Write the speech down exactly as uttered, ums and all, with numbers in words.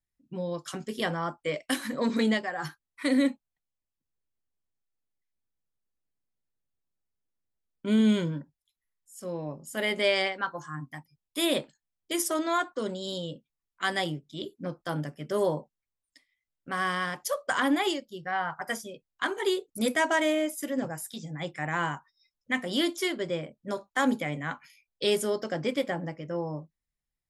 もう完璧やなって思いながら。うん。そう。それで、まあ、ご飯食べて、で、その後に、アナ雪乗ったんだけど、まあ、ちょっとアナ雪が、私、あんまりネタバレするのが好きじゃないから、なんか YouTube で乗ったみたいな映像とか出てたんだけど、